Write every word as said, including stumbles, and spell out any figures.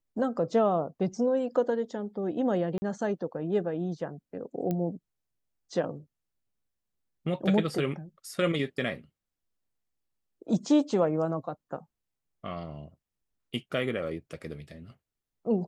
なんかじゃあ別の言い方でちゃんと今やりなさいとか言えばいいじゃんって思っちゃう。思ったけど、それも、それも言ってないの？いちいちは言わなかった。ああ。一回ぐらいは言ったけどみたいな。うん、